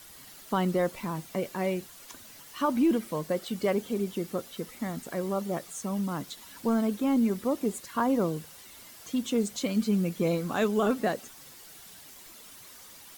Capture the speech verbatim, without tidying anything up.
find their path. I, I, how beautiful that you dedicated your book to your parents. I love that so much. Well, and again, your book is titled Teachers Changing the Game. I love that.